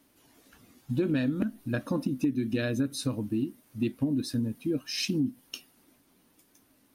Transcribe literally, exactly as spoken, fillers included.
De même, la quantité de gaz absorbé dépend de sa nature chimique.